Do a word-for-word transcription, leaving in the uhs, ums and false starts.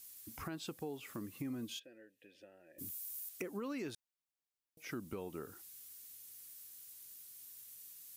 Principles from Human-Centered Design. It really is a culture builder.